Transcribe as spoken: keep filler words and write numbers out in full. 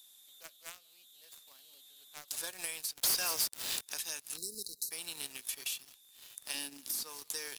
You've got ground wheat in this one, which is a cow. The veterinarians themselves have had limited training in nutrition, and so they're